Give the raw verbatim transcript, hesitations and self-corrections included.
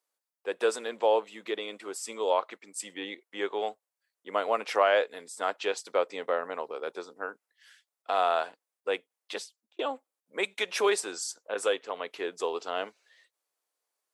that doesn't involve you getting into a single occupancy ve- vehicle, you might want to try it. And it's not just about the environmental, though. That doesn't hurt. Uh, like, just, you know, make good choices, as I tell my kids all the time.